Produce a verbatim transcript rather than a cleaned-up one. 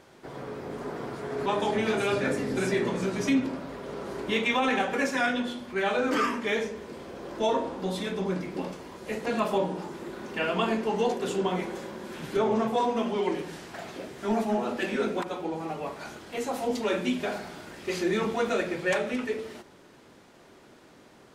¿Cuánto mide de la tesis? trescientos sesenta y cinco. Y equivalen a trece años reales de Venus, que es por doscientos veinticuatro. Esta es la fórmula. Que además estos dos te suman esto. Es una fórmula muy bonita. Es una fórmula tenida en cuenta por los anahuacas. Esa fórmula indica que se dieron cuenta de que realmente